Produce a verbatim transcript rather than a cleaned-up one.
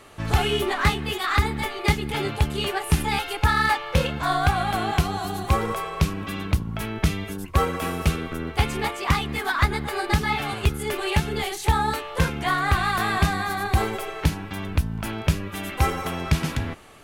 恋の相手があなたになびかぬ時はささやけパピオたちまち相手はあなたの名前をいつも呼ぶのよショートガン